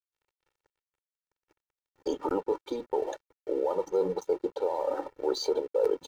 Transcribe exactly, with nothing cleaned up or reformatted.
A group of people, one of them with a guitar, were sitting by the